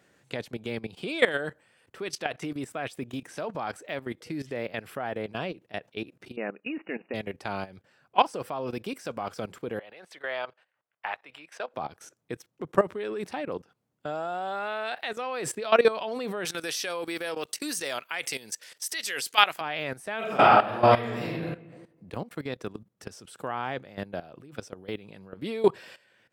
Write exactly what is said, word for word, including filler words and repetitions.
Catch me gaming here, twitch.tv slash the Geek Soapbox every Tuesday and Friday night at eight p.m. Eastern Standard Time. Also follow the Geek Soapbox on Twitter and Instagram at the Geek Soapbox. It's appropriately titled. Uh, as always, the audio-only version of this show will be available Tuesday on iTunes, Stitcher, Spotify, and SoundCloud. Don't forget to to subscribe and uh, leave us a rating and review.